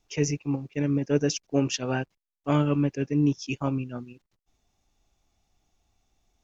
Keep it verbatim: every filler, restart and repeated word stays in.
کسی که ممکنه مدادش گم شود و آن را مداد نیکی ها می نامیم.